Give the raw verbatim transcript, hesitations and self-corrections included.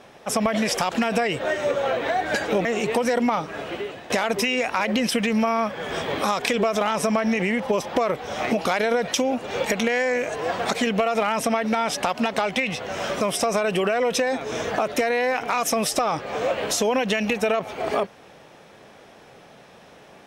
સમાજની સ્થાપના થઈ એકોતેરમાં ત્યારથી આજ દિન સુધીમાં અખિલ ભારત રાણા સમાજની વિવિધ પોસ્ટ પર હું કાર્યરત છું। એટલે અખિલ ભારત રાણા સમાજના સ્થાપના કાળથી જ સંસ્થા સાથે જોડાયેલો છે। અત્યારે આ સંસ્થા સુવર્ણ જયંતિ તરફ